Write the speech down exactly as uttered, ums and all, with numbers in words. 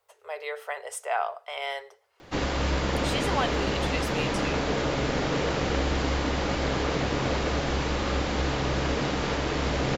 my dear friend Estelle, and she's the one who introduced me to